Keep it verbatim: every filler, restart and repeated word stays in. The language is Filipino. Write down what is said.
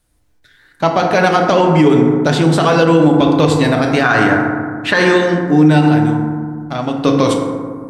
Kapag ka nakataob yun, tas yung sa kalaro mo, pag-toss niya, nakatihaya, siya yung unang ano, uh, magtotoss